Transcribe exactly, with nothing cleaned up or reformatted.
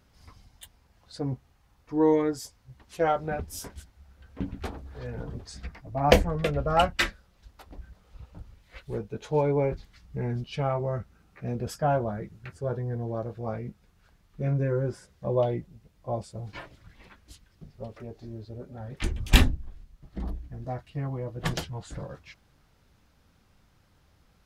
some drawers, cabinets, and a bathroom in the back with the toilet and shower and a skylight. It's letting in a lot of light. And there is a light also, so if you have to use it at night. And back here we have additional storage.